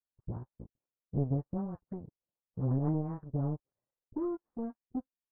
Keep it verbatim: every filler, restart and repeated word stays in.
La dévotion après, la manière dont tout ça, tout